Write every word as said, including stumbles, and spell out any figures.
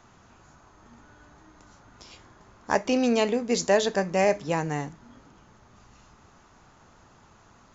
а ты меня любишь даже когда я пьяная